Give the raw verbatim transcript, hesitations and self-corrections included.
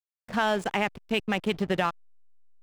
because I have to take my kid to the doctor.